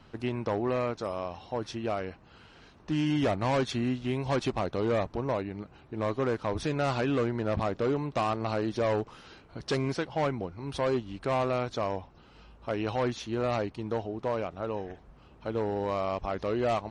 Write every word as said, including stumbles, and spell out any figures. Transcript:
見到啦，就開始曳，啲人開始已經開始排隊啦。本來原原來佢哋頭先咧喺裏面啊排隊咁，但係就正式開門咁，所以而家咧就係開始啦，係見到好多人喺度喺度誒排隊啊。